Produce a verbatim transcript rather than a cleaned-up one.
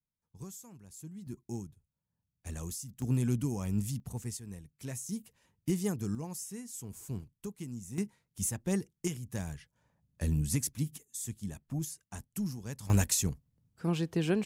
ressemble à celui de Aude. Elle a aussi tourné le dos à une vie professionnelle classique et vient de lancer son fonds tokenisé qui s'appelle Héritage. Elle nous explique ce qui la pousse à toujours être en action. Quand j'étais jeune,